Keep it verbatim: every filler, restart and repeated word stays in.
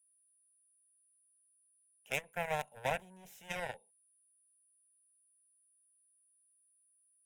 喧嘩は終わりにしよう。